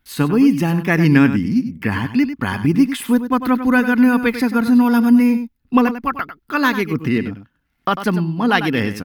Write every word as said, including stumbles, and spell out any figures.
सबै जानकारी नदिई ग्राहकले प्राविधिक श्वेतपत्र पूरा गर्ने अपेक्षा गर्छन् होला भन्ने मलाई पटक्क लागेको थिएन। अचम्म लागिरहेछ।